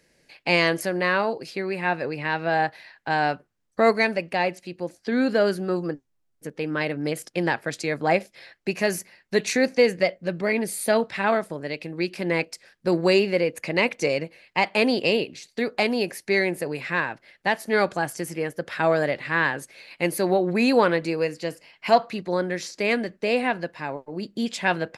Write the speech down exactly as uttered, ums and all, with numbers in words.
And so now here we have it. We have a, a program that guides people through those movements that they might have missed in that first year of life, because the truth is that the brain is so powerful that it can reconnect the way that it's connected at any age through any experience that we have. That's neuroplasticity. That's the power that it has. And so what we want to do is just help people understand that they have the power. We each have the